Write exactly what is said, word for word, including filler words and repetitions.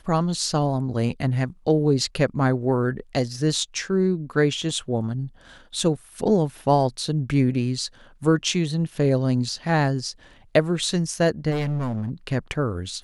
promise solemnly and have always kept my word as this true, gracious woman, so full of faults and beauties, virtues and failings, has, ever since that day and moment, kept hers.